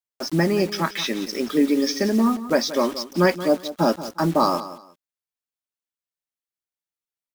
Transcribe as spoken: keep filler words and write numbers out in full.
many attractions including a cinema, restaurants, nightclubs, pubs and bars.